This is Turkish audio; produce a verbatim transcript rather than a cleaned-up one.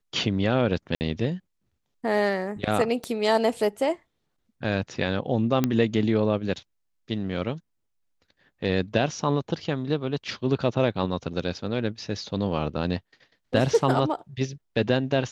kimya öğretmeniydi. He, Ya senin kimya nefreti. evet, yani ondan bile geliyor olabilir. Bilmiyorum. E, ders anlatırken bile böyle çığlık atarak anlatırdı resmen. Öyle bir ses tonu vardı. Hani ders anlat Ama biz beden dersi